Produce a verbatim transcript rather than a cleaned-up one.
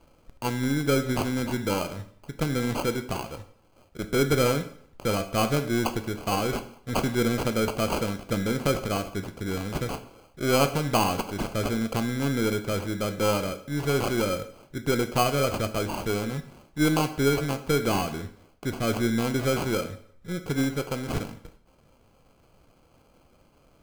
amiga Regina de Dora, que também é solitária. E Pedrão, pela casa vista que faz, um segurança da estação que também faz tráfico de crianças, e Ota Bastos, fazendo caminhoneira que ajuda a Dora e Jean, e pelo cara ela se apaixona, e Matheus Mategari, que faz o irmão de Jean. Incrível como sempre.